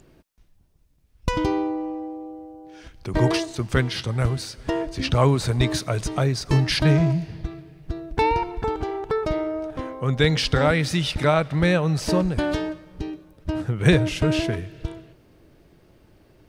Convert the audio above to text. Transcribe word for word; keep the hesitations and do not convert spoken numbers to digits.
Du guckst zum Fenster hinaus, siehst draußen nix als Eis und Schnee. Und denkst dreißig Grad mehr und Sonne, wär schon schön.